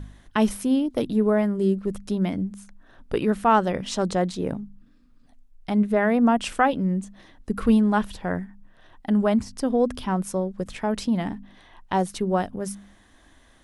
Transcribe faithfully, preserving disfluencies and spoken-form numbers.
I see that you are in league with demons, but your father shall judge you." And very much frightened, the queen left her, and went to hold counsel with Troutina as to what was